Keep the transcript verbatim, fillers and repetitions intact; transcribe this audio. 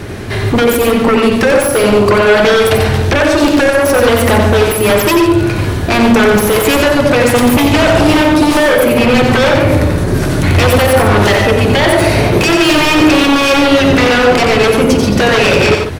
de circulitos en colores rojitos, azules, cafés y así. Entonces sí, es súper sencillo, y aquí lo decidí meter estas como tarjetitas que vienen en el, pero que me ese chiquito de